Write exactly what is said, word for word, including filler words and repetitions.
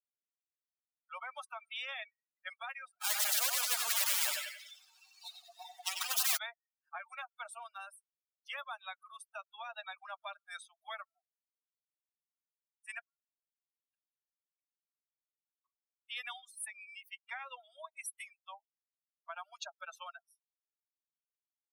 Lo vemos también en varios accesorios de joyería. Inclusive, algunas personas llevan la cruz tatuada en alguna parte de su cuerpo. Sin embargo, tiene un significado muy distinto para muchas personas.